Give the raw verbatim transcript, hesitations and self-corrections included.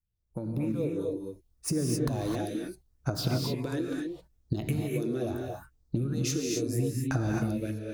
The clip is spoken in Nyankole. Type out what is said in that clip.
Omu bwire obwo Siraji Taaya, Africa Urban na Eddie Wamala nibo beeshongozi aba